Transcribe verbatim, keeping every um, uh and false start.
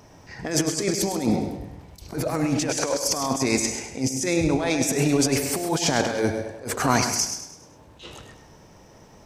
And as we'll see this morning, we've only just got started in seeing the ways that he was a foreshadow of Christ.